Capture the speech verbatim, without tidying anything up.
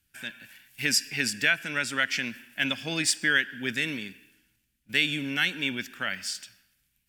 his, his death and resurrection and the Holy Spirit within me, they unite me with Christ.